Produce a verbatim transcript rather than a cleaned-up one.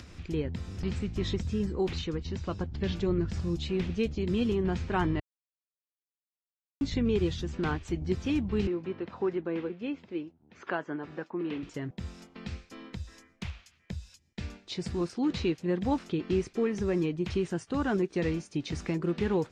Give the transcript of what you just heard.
лет. тридцати шести из общего числа подтвержденных случаев дети имели иностранное. В меньшей мере шестнадцать детей были убиты в ходе боевых действий, сказано в документе. Число случаев вербовки и использования детей со стороны террористической группировки